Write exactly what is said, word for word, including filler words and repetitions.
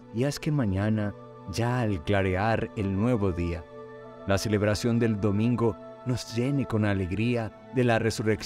y haz que mañana, ya al clarear el nuevo día, la celebración del domingo nos llene con alegría de la resurrección